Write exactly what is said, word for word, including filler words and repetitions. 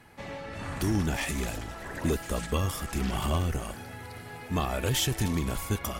دون حيل، للطباخة مهارة، مع رشة من الثقة